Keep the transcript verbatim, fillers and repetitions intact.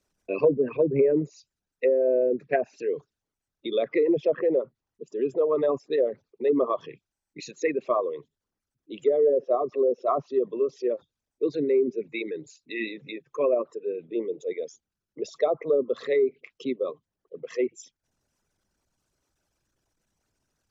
uh, hold hold hands and pass through. Ileka in a shachina. If there is no one else there, you should say the following: Igeret, Azles, Asya, Belusia. Those are names of demons. You, you call out to the demons, I guess. Miskatla b'chei kibel or b'cheitz.